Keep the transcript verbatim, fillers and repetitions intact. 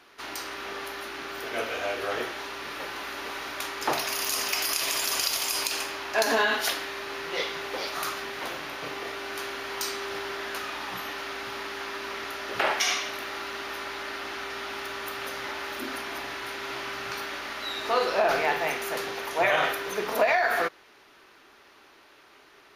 Got the head right. Uh-huh. Close. Oh yeah, thanks. The glare. Yeah. The glare.